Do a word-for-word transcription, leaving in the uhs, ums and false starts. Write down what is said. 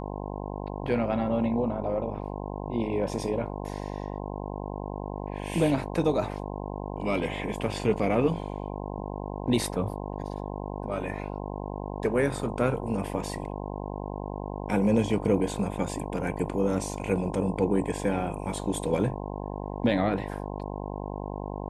Yo no he ganado ninguna, la verdad. Y así seguirá. Venga, te toca. Vale, ¿estás preparado? Listo. Vale. Te voy a soltar una fácil. Al menos yo creo que es una fácil para que puedas remontar un poco y que sea más justo, ¿vale? Venga, vale.